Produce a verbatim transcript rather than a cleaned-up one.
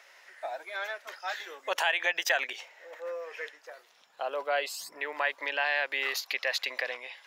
वो थारी गड्डी चल गई। ओहो गड्डी चल। हेलो गाइस, न्यू माइक मिला है, अभी इसकी टेस्टिंग करेंगे।